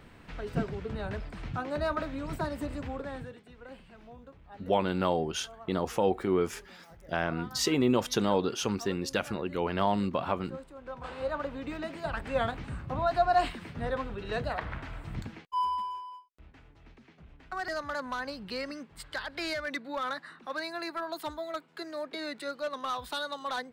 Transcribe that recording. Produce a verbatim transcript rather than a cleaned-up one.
പൈസ കൂട്ടുന്നതാണ്. അങ്ങനെ നമ്മുടെ വ്യൂസ് അനുസരിച്ച് കൂടുന്നതനുസരിച്ച് ഇവിടെ എമൗണ്ടും one knows, you know, folk who have um, seen enough to know that something is definitely going on but haven't. നേരെ നമ്മുടെ വീഡിയോയിലേക്ക് കടക്കുകയാണ്. അപ്പോൾ മച്ചാമാരെ നേരെ നമുക്ക് വീഡിയോയിലേക്ക് കടക്കാം. നമ്മുടെ മണി ഗെയിമിംഗ് സ്റ്റാർട്ട് ചെയ്യാൻ വേണ്ടി പോവാണ്. അപ്പോൾ നിങ്ങൾ ഇവിടെയുള്ള സംഭവങ്ങളൊക്കെ നോട്ട് ചെയ്ത് വെച്ചേക്കുക. നമ്മൾ അവസാനം നമ്മുടെ